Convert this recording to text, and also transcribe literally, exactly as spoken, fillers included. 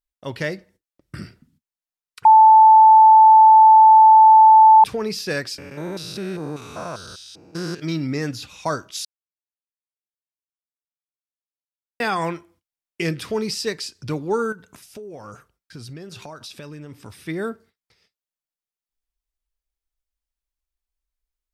Okay. twenty-six. I mean, men's hearts. Down in twenty-six, the word for, because men's hearts failing them for fear.